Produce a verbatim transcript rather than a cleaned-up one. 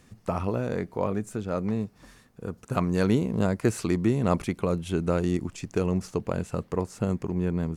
Tahle koalice žádný, tam měli nějaké sliby, například, že dají učitelům sto padesát procent průměrné